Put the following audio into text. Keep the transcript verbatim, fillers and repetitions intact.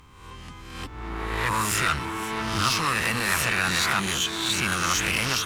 No solo depende de hacer grandes cambios, sino de los pequeños